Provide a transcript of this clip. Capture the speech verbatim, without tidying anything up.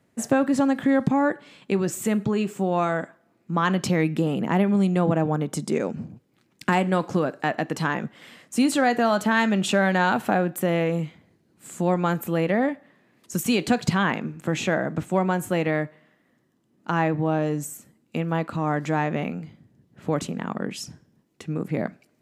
focus on the career part. It was simply for monetary gain. I didn't really know what I wanted to do. I had no clue at, at, at the time. So I used to write that all the time, and sure enough, I would say four months later. So see, it took time for sure. But four months later, I was in my car driving fourteen hours to move here.